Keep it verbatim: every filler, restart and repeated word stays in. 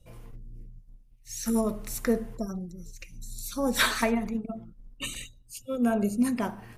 そう、作ったんですけど、そうそう、流行りの。そうなんです。なんか、